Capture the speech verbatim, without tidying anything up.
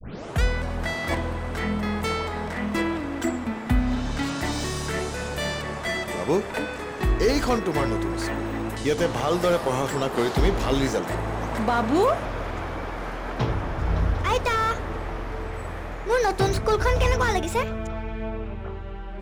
বাবু এইখন তোমাৰ নতুন স্কুল ইয়াতে ভালদৰে পঢ়া শুনা কৰি তুমি ভাল ৰিজাল্ট বাবু আইতা মোৰ নতুন স্কুলখন কেনেকুৱা লাগিছে